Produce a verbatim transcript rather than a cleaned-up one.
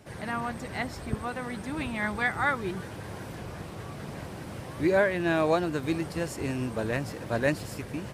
And I want to ask you, what are we doing here? Where are we? We are in uh, one of the villages in Valencia, Valencia City.